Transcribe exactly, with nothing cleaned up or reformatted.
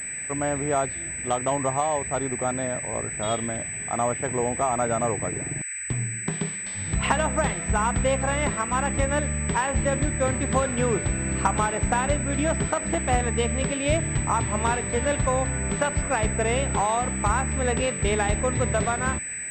में भी आज लॉकडाउन रहा और सारी दुकानें और शहर में अनावश्यक लोगों का आना जाना रोका गया। हेलो फ्रेंड्स, आप देख रहे हैं हमारा channel S W twenty four news. हमारे सारे वीडियो सबसे पहले देखने के लिए आप हमारे चैनल को सब्सक्राइब करें और पास में लगे बेल आइकन को दबाना